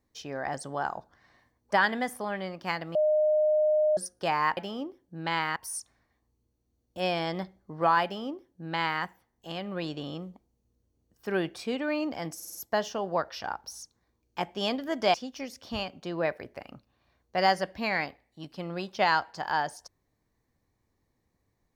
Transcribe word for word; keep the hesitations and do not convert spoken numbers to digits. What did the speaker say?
year as well. Dynamis Learning Academy guiding, maps in writing, math, and reading through tutoring and special workshops. At the end of the day, teachers can't do everything, but as a parent, you can reach out to us